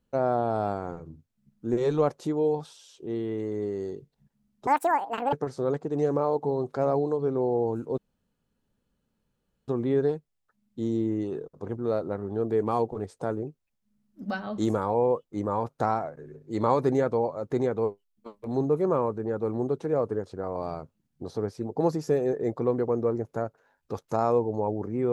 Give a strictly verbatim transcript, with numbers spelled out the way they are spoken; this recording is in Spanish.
a leer los archivos, eh, todos los archivos, las reuniones personales que tenía Amado con cada uno de los otros líderes, y por ejemplo la, la reunión de Mao con Stalin, Wow. y Mao, y Mao está, y Mao tenía todo, tenía todo el mundo quemado, tenía todo el mundo choreado, tenía choreado a, nosotros decimos, ¿cómo se dice en, en Colombia cuando alguien está tostado, como aburrido?